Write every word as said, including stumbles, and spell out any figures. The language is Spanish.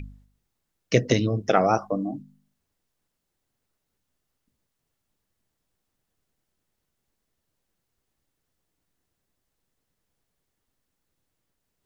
que tenga un trabajo, ¿no?